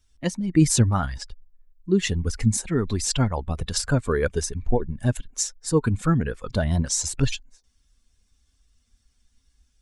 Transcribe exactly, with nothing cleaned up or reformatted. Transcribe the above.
As may be surmised, Lucian was considerably startled by the discovery of this important evidence, so confirmative of Diana's suspicions.